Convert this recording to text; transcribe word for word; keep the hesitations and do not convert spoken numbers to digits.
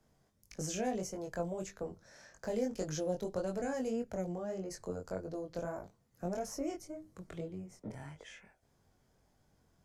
Сжались они комочком, коленки к животу подобрали и промаялись кое-как до утра, а на рассвете поплелись дальше.